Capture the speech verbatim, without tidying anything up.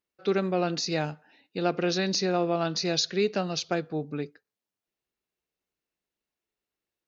lectura en valencià i la presència del valencià escrit en l'espai públic.